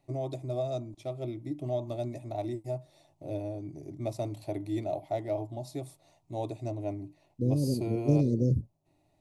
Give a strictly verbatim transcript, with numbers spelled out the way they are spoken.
ونقعد احنا بقى نشغل البيت ونقعد نغني احنا عليها. آه، مثلا خارجين او حاجة او في مصيف، نقعد احنا نغني. ده بس ده آه، ده